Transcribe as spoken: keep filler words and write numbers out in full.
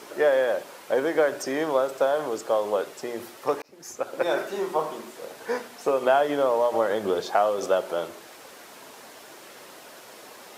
Yeah, yeah. I think our team last time was called what? Team fucking Suck. Yeah, Team fucking Suck. So now you know a lot more English. How has that been?